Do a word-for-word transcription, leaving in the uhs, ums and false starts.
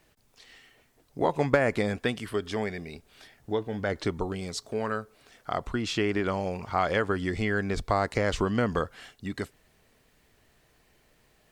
Welcome back, and thank you for joining me. Welcome back to Bereans Corner. I appreciate it on however you're hearing this podcast. Remember, you can